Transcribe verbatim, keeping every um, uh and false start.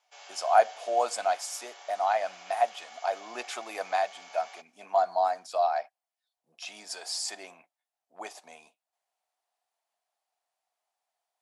is I pause and I sit and I imagine, I literally imagine, Duncan, in my mind's eye, Jesus sitting with me